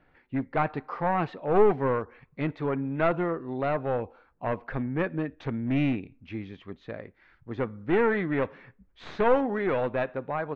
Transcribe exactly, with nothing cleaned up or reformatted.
You've got to cross over into another level of commitment to me, Jesus would say. It was a very real, so real that the Bible